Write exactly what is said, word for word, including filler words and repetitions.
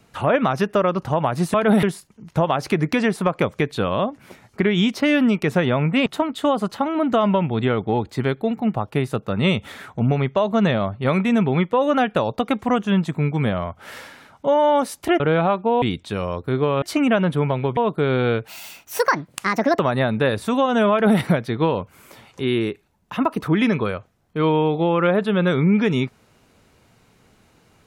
덜 맛있더라도 더 맛있을 활용해 더 맛있게 느껴질 수밖에 없겠죠. 그리고 이채윤님께서 영디 총 추워서 창문도 한번 못 열고 집에 꽁꽁 박혀 있었더니 온몸이 뻐근해요. 영디는 몸이 뻐근할 때 어떻게 풀어주는지 궁금해요. 어 스트레스를 하고 있죠. 그거 칭이라는 좋은 방법이 그 수건 아 저 그것도 많이 하는데 수건을 활용해가지고 이 한 바퀴 돌리는 거예요. 요거를 해주면은 은근히